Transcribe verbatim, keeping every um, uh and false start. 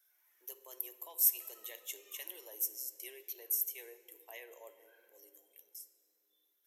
The Poniatowski conjecture generalizes Dirichlet's theorem to higher-order polynomials.